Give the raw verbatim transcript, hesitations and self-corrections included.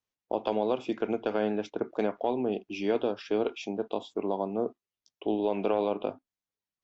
Атамалар фикерне тәгаенләштереп кенә калмый, җыя да, шигырь эчендә тасвирлаганны тулыландыралар да.